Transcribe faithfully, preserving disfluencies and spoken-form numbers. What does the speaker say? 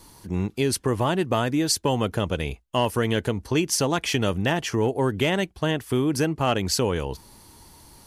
is provided by the Espoma Company, offering a complete selection of natural organic plant foods and potting soils.